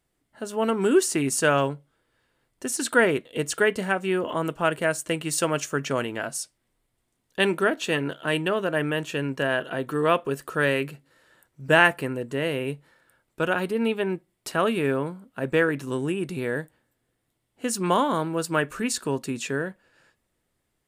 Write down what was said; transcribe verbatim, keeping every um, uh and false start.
has won a Moosey. So this is great. It's great to have you on the podcast. Thank you so much for joining us. And Gretchen, I know that I mentioned that I grew up with Craig back in the day, but I didn't even tell you, I buried the lead here. His mom was my preschool teacher.